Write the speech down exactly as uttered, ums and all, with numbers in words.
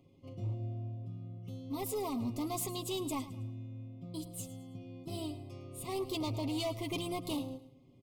まずは元の隅神社。いち、に、さん基の鳥居をくぐり抜け、